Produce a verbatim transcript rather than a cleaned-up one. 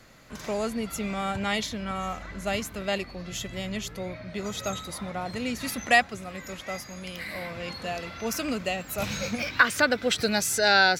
prolaznicima naišli na zaista veliko oduševljenje što bilo šta što smo radili i svi su prepoznali to šta smo mi ovaj, hteli, posebno deca. A sada, pošto nas a,